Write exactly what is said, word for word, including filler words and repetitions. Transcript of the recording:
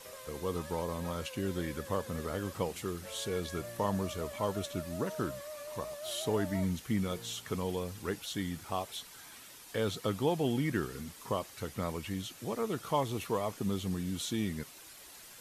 The weather brought on last year, the Department of Agriculture says that farmers have harvested record crops, soybeans, peanuts, canola, rapeseed, hops. As a global leader in crop technologies, what other causes for optimism are you seeing?